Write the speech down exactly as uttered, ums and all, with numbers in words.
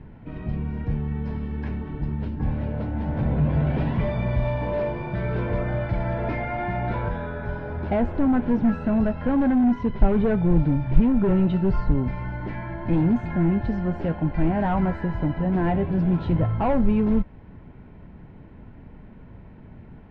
Esta é uma transmissão da Câmara Municipal de Agudo, Rio Grande do Sul. Em instantes você acompanhará uma sessão plenária transmitida ao vivo